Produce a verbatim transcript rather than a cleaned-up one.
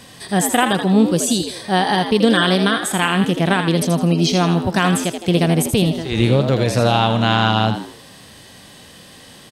strada comunque sì eh, pedonale, ma sarà anche carrabile, insomma, come dicevamo poc'anzi, a telecamere spente. Sì, ricordo che sarà una